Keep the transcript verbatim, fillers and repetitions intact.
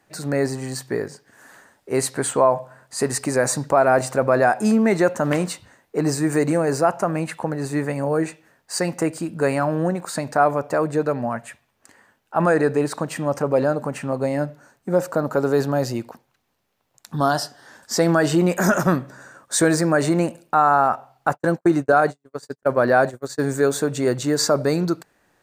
meses de despesa. Esse pessoal, se eles quisessem parar de trabalhar imediatamente, eles viveriam exatamente como eles vivem hoje, sem ter que ganhar um único centavo até o dia da morte. A maioria deles continua trabalhando, continua ganhando e vai ficando cada vez mais rico. Mas, você imagine, os senhores imaginem a, a tranquilidade de você trabalhar, de você viver o seu dia a dia sabendo